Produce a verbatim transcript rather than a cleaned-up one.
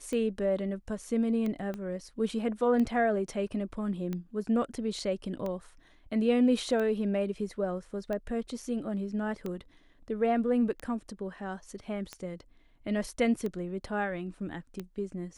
sea burden of parsimony and avarice which he had voluntarily taken upon him was not to be shaken off, and the only show he made of his wealth was by purchasing on his knighthood the rambling but comfortable house at Hampstead, and ostensibly retiring from active business.